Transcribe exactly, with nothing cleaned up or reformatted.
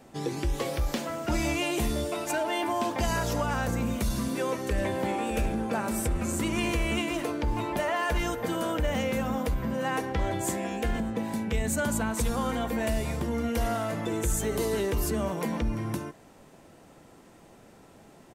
Oui, sans lui mon cas choisi, yo te vie place ici. La vie ou tourne yo, la quanti. Bien sensation en fait you la déception.